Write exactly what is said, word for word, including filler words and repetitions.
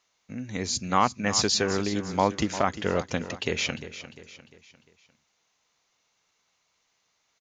is not necessarily multi-factor authentication.